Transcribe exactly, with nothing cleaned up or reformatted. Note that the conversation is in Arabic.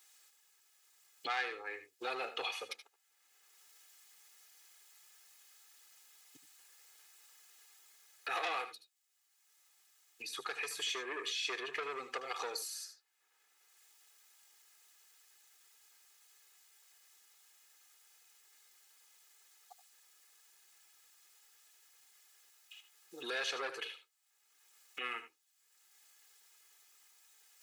ايوه ايوه، لا لا تحفه. اه يسوكا تحسه الشرير الشرير كده من طبع خاص. لا يا شباتر. امم